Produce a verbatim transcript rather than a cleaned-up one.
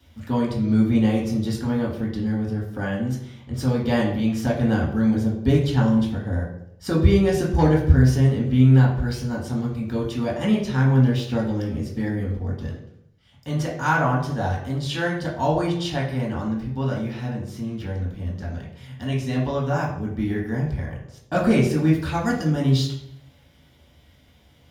going to movie nights and just going out for dinner with her friends. And so again, being stuck in that room was a big challenge for her. So being a supportive person and being that person that someone can go to at any time when they're struggling is very important. And to add on to that, ensuring to always check in on the people that you haven't seen during the pandemic. An example of that would be your grandparents. Okay, so we've covered the many st-